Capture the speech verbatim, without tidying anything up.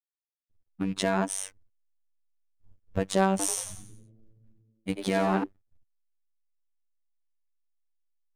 उनचास, पचास, इक्यावन,